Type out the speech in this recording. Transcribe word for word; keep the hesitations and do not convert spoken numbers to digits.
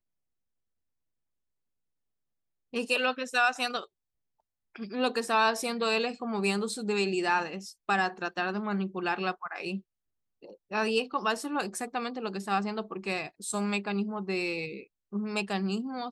Es que lo que estaba haciendo, lo que estaba haciendo él es como viendo sus debilidades para tratar de manipularla por ahí. Ahí es como, eso es lo- exactamente lo que estaba haciendo porque son mecanismos de, mecanismos